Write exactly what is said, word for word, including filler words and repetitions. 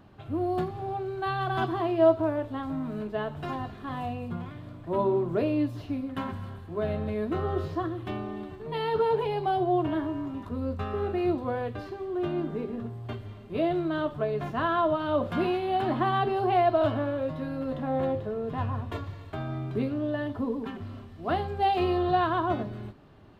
나라 타요 pertanda high always here when you shine never be my woman could be where to live in a place how I feel have you ever heard to turtle that feel and cool when they love